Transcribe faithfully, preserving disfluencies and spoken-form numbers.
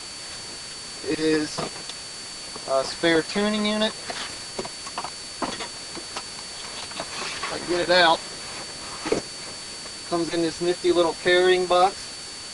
is a spare tuning unit. If I can get it out, comes in this nifty little carrying box.